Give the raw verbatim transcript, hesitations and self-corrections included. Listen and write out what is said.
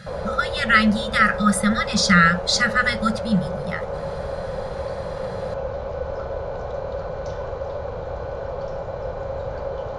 ابرهای رنگی در آسمان شب شفق قطبی می‌گوید.